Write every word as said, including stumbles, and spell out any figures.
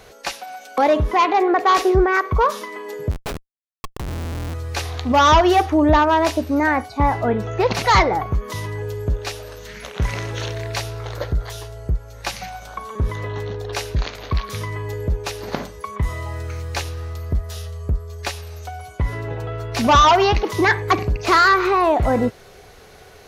और एक पैटर्न बताती हूँ मैं आपको। वाव, ये फूला वाला कितना अच्छा है और इसके कलर। वाव, ये कितना अच्छा है और